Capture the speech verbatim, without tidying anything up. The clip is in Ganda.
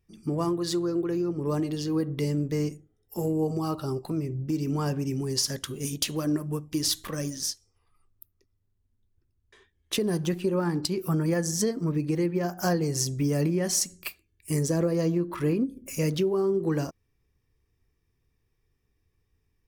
muwanguzi w'engule y'omulwanirizi w'eddembe ow'omwaka nkumi bbiri mu abiri mu esatu eyitibwa Nobel Peace Prize. Kinajjukirwa nti ono yazze mu bigere bya Ales Bialyskyk, enzaalwa ya Ukraine, eyagiwangula